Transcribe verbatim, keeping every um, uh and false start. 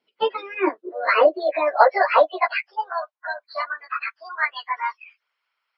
최근 뭐 아이디가, 어서 아이디가 바뀌는 거, 그 기아번호 다 바뀌는 거에 대해서는